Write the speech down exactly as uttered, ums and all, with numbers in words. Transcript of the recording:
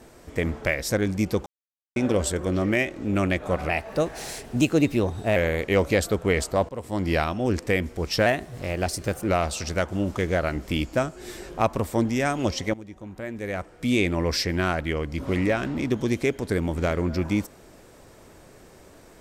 Tempestare il dito con secondo me non è corretto. Dico di più. Eh. Eh, e ho chiesto questo, approfondiamo, il tempo c'è, eh, la, la società comunque è garantita, approfondiamo, cerchiamo di comprendere appieno lo scenario di quegli anni, dopodiché potremo dare un giudizio